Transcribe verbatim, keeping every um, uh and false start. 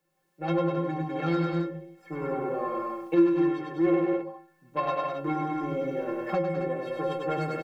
not only moving beyond through uh, eight years of rule, but moving the uh, country as first president.